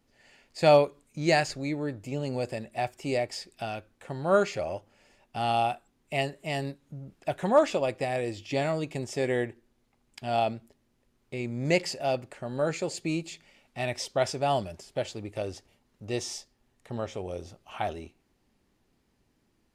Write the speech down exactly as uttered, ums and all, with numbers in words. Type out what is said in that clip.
So yes, we were dealing with an F T X uh, commercial, uh, and and a commercial like that is generally considered um, a mix of commercial speech and expressive elements, especially because this commercial was highly